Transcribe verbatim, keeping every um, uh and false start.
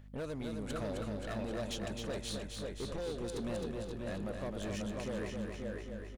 Another meeting was called, and the election took place. A poll was demanded, and my proposition carried.